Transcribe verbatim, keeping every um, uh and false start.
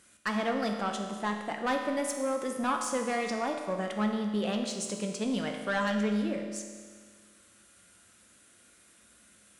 I had only thought of the fact that life in this world is not so very delightful that one need be anxious to continue it for a hundred years.